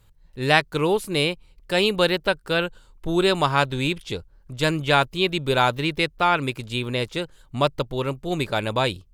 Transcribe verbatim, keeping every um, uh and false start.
Lacrosse ने केईं ब'रें तक्कर पूरे महाद्वीप च जनजातियें दी बिरादरी ते धार्मिक जीवनै च म्हत्तवपूर्ण भूमिका नभाई।